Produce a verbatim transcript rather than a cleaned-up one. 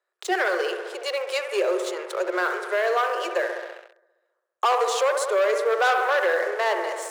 Generally, he didn't give the oceans or the mountains very long either. All the short stories were about murder and madness.